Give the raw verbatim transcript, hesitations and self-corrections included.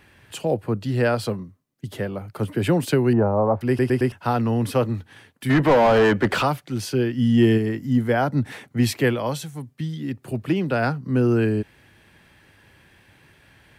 tror på de her, som vi kalder konspirationsteorier, og i hvert fald ikke, ikke har nogen sådan dybere øh, bekræftelse i, øh, i verden. Vi skal også forbi et problem, der er med... Øh